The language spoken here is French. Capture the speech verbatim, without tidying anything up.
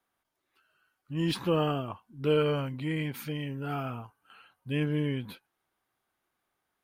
L'histoire de Gryffindor débute.